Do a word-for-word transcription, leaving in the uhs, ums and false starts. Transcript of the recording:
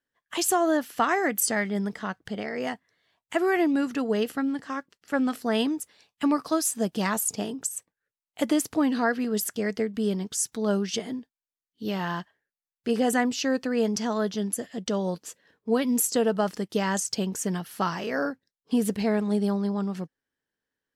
I saw the fire had started in the cockpit area. Everyone had moved away from the cock from the flames and were close to the gas tanks. At this point, Harvey was scared there'd be an explosion. Yeah, because I'm sure three intelligent adults wouldn't stood above the gas tanks in a fire. He's apparently the only one with a